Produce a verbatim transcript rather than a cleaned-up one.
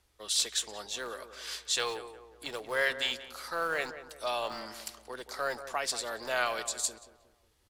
six one zero. So, you know, where the current um, where the current prices are now, it's, it's